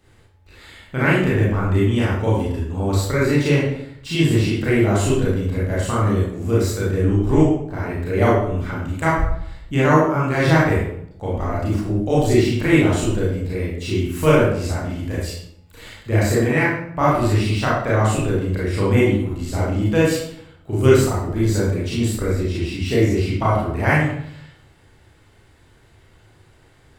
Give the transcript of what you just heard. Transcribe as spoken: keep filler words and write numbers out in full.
Înainte de pandemia covid nouăsprezece, cincizeci și trei la sută dintre persoanele cu vârstă de lucru care trăiau cu un handicap erau angajate, comparativ cu optzeci și trei la sută dintre cei fără dizabilități. De asemenea, patruzeci și șapte la sută dintre șomerii cu dizabilități, cu vârsta cuprinsă între cincisprezece și șaizeci și patru de ani,